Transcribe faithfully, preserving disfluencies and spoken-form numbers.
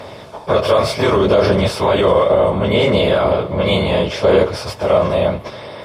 протранслирую даже не свое мнение, а мнение человека со стороны